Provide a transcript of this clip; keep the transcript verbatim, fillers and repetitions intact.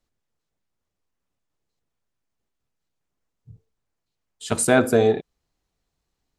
شخصيات زي